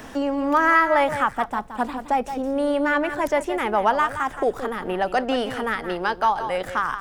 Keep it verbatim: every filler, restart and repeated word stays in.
ดีมากเลยค่ะประทับประทับใจที่นี่มากไม่เคยเจอที่ไหนแบบว่าราคาถูกขนาดนี้แล้วก็ดีขนาดนี้มาก่อนเลยค่ะ